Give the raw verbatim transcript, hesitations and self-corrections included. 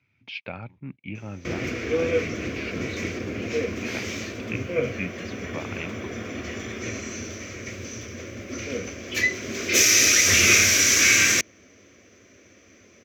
Staaten ihrerseits einen entschlossenen Widerstand treten dieses Übereinkommen